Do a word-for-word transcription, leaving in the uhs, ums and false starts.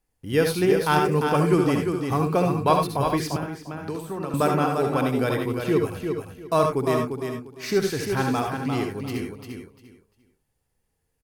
यसले आफ्नो पहिलो दिन हङकङ बक्स अफिसमा दोस्रो नम्बरमा ओपनिङ गरेको थियो भने अर्को दिन शीर्ष स्थानमा उभिएको थियो।